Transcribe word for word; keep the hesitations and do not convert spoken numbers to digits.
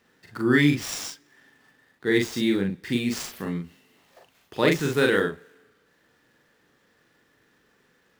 to Greece. Grace to you and peace from places that are